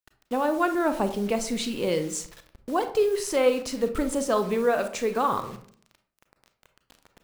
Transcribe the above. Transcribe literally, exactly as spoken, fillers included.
Now I wonder if I can guess who she is. What do you say to the Princess Elvira of Tregong?